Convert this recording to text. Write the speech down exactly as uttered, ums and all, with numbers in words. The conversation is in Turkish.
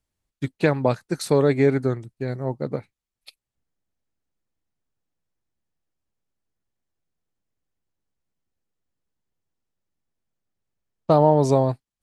Dükkan baktık sonra geri döndük yani o kadar. Tamam o zaman.